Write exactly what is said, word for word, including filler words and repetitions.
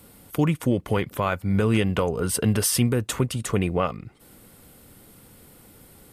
forty-four point five million dollars in December twenty twenty-one.